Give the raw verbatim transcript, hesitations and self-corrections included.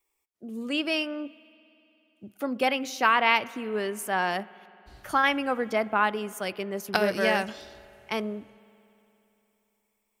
leaving from getting shot at, he was uh, climbing over dead bodies, like in this Oh, river, yeah. and